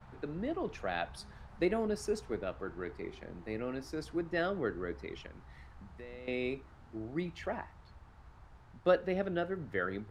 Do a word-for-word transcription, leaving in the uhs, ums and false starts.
The middle traps, they don't assist with upward rotation. They don't assist with downward rotation. They retract. But they have another very important